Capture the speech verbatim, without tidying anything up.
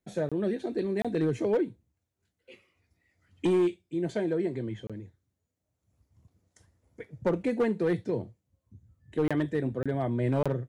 O sea, unos días antes, un día antes, le digo, yo voy. Y, y no saben lo bien que me hizo venir. ¿Por qué cuento esto? Que obviamente era un problema menor